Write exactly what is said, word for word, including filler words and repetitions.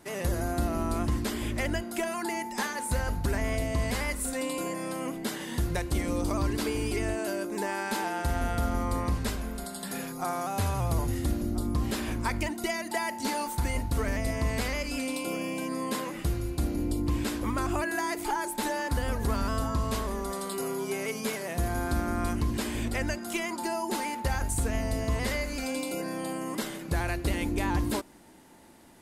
Yeah. And I count it as a blessing that you hold me up now. Oh, I can tell that you've been praying. My whole life has turned around. Yeah, yeah. And I can't go without saying that I thank God for